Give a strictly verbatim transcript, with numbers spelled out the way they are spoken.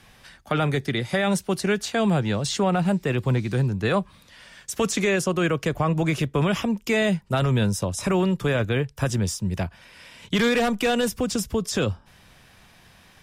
관람객들이 해양 스포츠를 체험하며 시원한 한때를 보내기도 했는데요. 스포츠계에서도 이렇게 광복의 기쁨을 함께 나누면서 새로운 도약을 다짐했습니다. 일요일에 함께하는 스포츠 스포츠.